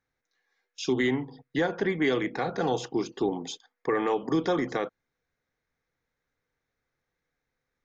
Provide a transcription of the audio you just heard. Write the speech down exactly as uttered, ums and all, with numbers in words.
Sovint hi ha trivialitat en els costums, però no brutalitat.